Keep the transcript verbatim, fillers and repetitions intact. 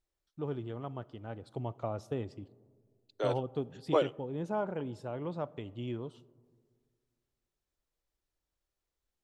los eligieron las maquinarias, como acabaste de decir. Claro. Ojo, tú, si bueno. te pones a revisar los apellidos